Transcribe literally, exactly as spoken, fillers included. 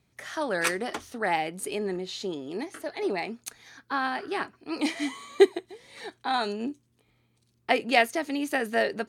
colored threads in the machine. So anyway, uh, yeah. um, uh, yeah, Stephanie says the, the